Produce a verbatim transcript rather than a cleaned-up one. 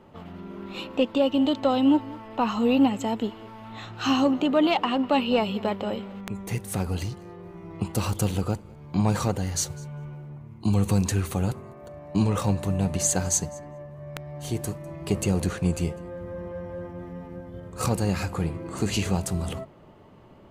তেতিয়া কিন্তু তই মোক পাহৰি নাযাবি সাহস দিবলৈ আগবাঢ়ি আহিবা তই ধেত পাগলী তহঁতৰ লগত মই সদায় আছো মোৰ বন্ধুৰ ওপৰত মোৰ সম্পূৰ্ণ বিশ্বাস আছে সেইটো কেতিয়াও দুখ নিদিয়ে সদায় আশা কৰিম সুখী হোৱা তোমালোক